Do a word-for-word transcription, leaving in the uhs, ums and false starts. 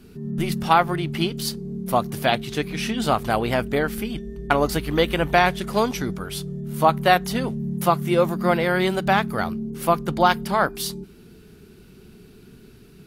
These poverty peeps? Fuck the fact you took your shoes off, now we have bare feet. Kinda looks like you're making a batch of clone troopers. Fuck that too. Fuck the overgrown area in the background. Fuck the black tarps.